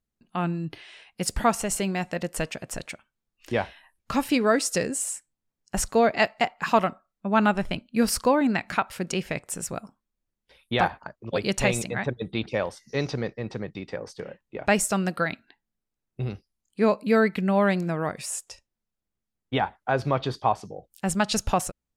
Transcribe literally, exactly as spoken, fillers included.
on its processing method, et cetera, et cetera. Yeah. Coffee roasters are score. Uh, uh, hold on, one other thing. You're scoring that cup for defects as well. Yeah, like what you're tasting, right? Intimate details, intimate, intimate details to it. Yeah. Based on the green. Mm-hmm. You're you're ignoring the roast. Yeah, as much as possible. As much as possible.